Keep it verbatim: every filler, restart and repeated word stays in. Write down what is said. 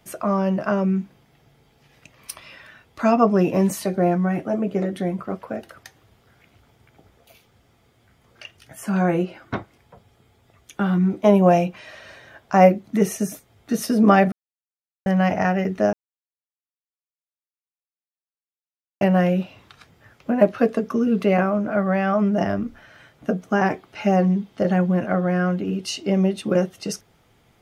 on um, probably Instagram, right? Let me get a drink real quick. Sorry. Um, anyway, I this is this is my version, and I added the and I when I put the glue down around them, the black pen that I went around each image with just